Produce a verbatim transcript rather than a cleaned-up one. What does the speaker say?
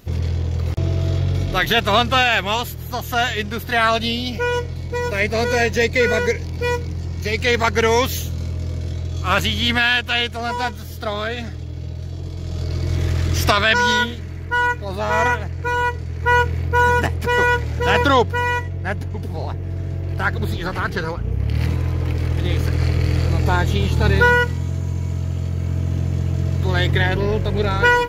Takže tohle je most zase industriální. Tady tohle je J K Bagr, J K Bagrus. A řídíme tady tohle stroj. Stavební. Pozor. Netrup. Netrup, vole. Tak musíš zatáčet, hele. Vidíš se. Zatáčíš tady. Tohle je krédl, tomu dáš.